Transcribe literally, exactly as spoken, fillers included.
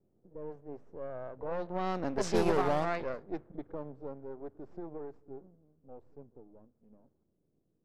There's this uh, gold one and the, the silver one, one right? Yeah, it becomes, and the, with the silver it's the most simple one, you know.